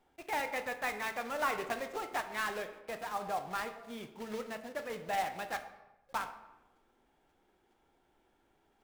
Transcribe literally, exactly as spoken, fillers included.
นี่แกแกจะแต่งงานกันเมื่อไหร่เดี๋ยวฉันไปช่วยจัดงานเลยแกจะเอาดอกไม้กี่กุลุตนะฉันจะไปแบกมาจากปัก